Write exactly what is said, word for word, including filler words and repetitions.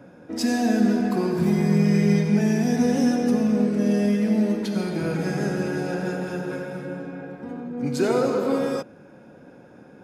चैन को भी मेरे तुमने यूं ठगा है जब